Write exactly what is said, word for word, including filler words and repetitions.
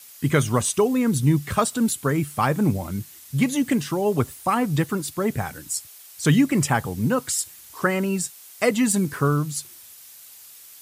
Because Rust-Oleum's new Custom Spray five in one gives you control with five different spray patterns, so you can tackle nooks, crannies, edges, and curves